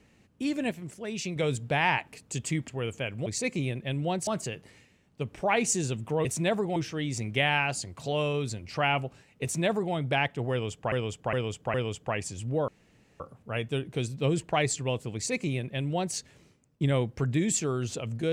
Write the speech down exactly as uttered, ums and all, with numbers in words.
Even if inflation goes back to two, where the Fed wants sicky and, and once wants it, the prices of growth, it's never going to groceries and gas and clothes and travel. It's never going back to where those where those where those where those prices were, right? Because those prices are relatively sticky, and and once you know producers of goods